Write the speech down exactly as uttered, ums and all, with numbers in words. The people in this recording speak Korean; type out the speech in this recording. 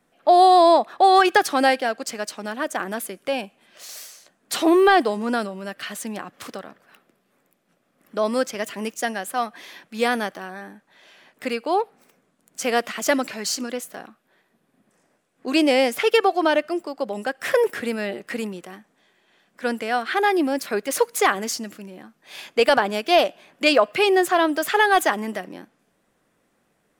어, 어, 이따 전화할게 하고 제가 전화를 하지 않았을 때 정말 너무나 너무나 가슴이 아프더라고요. 너무 제가 장례식장 가서 미안하다. 그리고 제가 다시 한번 결심을 했어요. 우리는 세계복음화를 꿈꾸고 뭔가 큰 그림을 그립니다. 그런데요, 하나님은 절대 속지 않으시는 분이에요. 내가 만약에 내 옆에 있는 사람도 사랑하지 않는다면,